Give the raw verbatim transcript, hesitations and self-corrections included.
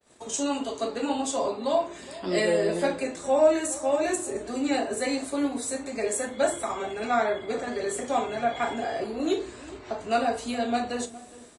خشونه متقدمه ما شاء الله. آه فكت خالص خالص الدنيا زي الفل، وفي ست جلسات بس عملنا لها على ركبتها جلسات وعملنا لها حقن عيوني، حطينا لها فيها ماده